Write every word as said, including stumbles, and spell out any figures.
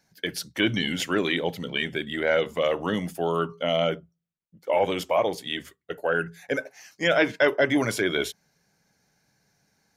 it's good news, really, ultimately, that you have uh, room for uh, all those bottles that you've acquired. And, you know, I, I, I do want to say this.